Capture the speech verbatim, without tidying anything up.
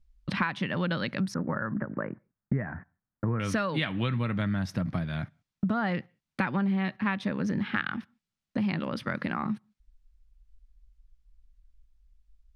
hatchet, it would have like absorbed like. Yeah, it would have. So yeah, wood would have been messed up by that. But that one ha- hatchet was in half. The handle was broken off.